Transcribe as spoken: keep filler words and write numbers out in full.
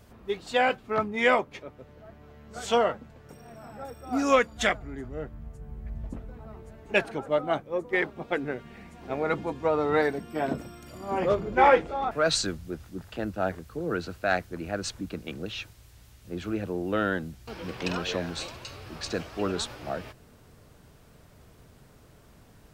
Big shot from New York. Sir, you are chopped liver. Let's go, partner. Okay, partner. I'm going to put Brother Ray to camp. Right. Good night. Impressive with, with Ken Takakura is the fact that he had to speak in English. He's really had to learn English almost to the extent for this part.